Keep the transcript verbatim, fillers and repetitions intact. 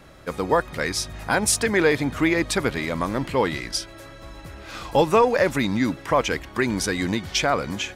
of the workplace and stimulating creativity among employees. Although every new project brings a unique challenge,